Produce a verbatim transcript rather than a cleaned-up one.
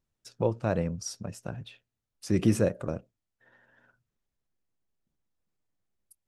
Voltaremos mais tarde. Se quiser, claro.